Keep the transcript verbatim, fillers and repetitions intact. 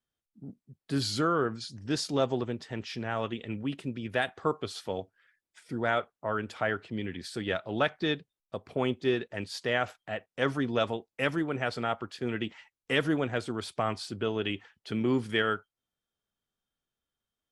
deserves this level of intentionality, and we can be that purposeful throughout our entire communities. So yeah, elected, appointed, and staff at every level, everyone has an opportunity, everyone has a responsibility to move their